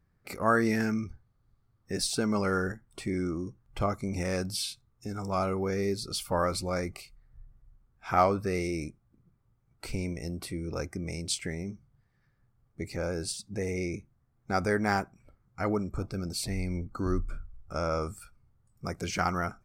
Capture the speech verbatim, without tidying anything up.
R E M is similar to Talking Heads in a lot of ways, as far as like how they came into like the mainstream, because they now they're not, I wouldn't put them in the same group of like the genre